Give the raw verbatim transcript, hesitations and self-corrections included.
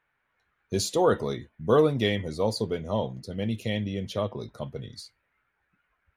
Historically, Burlingame has also been home to many candy and chocolate companies.